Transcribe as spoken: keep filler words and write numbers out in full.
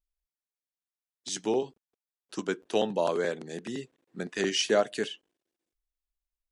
Ji bo tu bi Tom bawer nebî, min te hişyar kir.